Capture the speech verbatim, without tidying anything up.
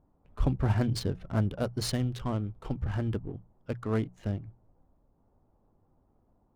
comprehensive and at the same time comprehensible, a great thing.